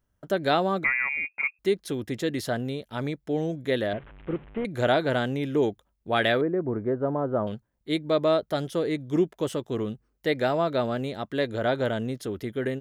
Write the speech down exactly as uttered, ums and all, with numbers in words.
आतां गांवांत प्रत्येक चवथीच्या दिसांनी आमी पळोवूंक गेल्यार, प्रत्येक घरा-घरांनी लोक, वाड्यावयले भुरगे जमा जावन, एक बाबा, तांचो एक ग्रूप कसो करून, ते गांवा गांवांनी आपल्या घरा घरांनी चवथीकडेन